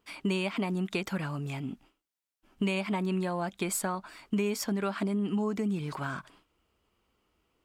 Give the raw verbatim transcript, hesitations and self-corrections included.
내 하나님께 돌아오면 내 하나님 여호와께서 내 손으로 하는 모든 일과